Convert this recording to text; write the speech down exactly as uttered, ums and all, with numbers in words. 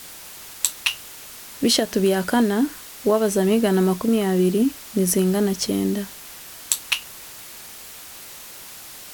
bishatu byakana wabazamo igana makumyabiri nizingana cyenda.